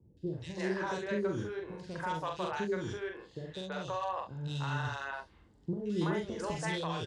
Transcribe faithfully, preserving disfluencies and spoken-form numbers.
เนี่ยค่าเลือดก็ขึ้นค่าฟอสฟอรัสก็ขึ้นแล้วก็ไม่มีโรคแทรกซ้อน